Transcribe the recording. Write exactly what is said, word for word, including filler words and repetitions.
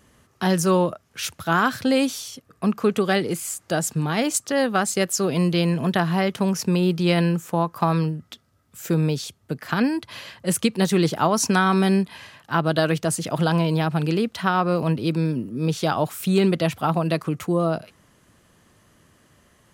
Also sprachlich und kulturell ist das meiste, was jetzt so in den Unterhaltungsmedien vorkommt, für mich bekannt. Es gibt natürlich Ausnahmen, aber dadurch, dass ich auch lange in Japan gelebt habe und eben mich ja auch viel mit der Sprache und der Kultur